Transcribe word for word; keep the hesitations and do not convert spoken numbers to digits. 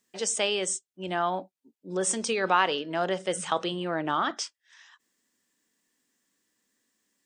I just say is, you know, listen to your body. Note if it's helping you or not.